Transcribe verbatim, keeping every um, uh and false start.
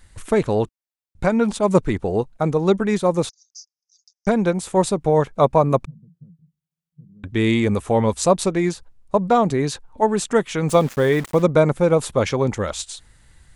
fatal, dependence of the people and the liberties of the dependence for support upon the be in the form of subsidies, of bounties, or restrictions on trade for the benefit of special interests.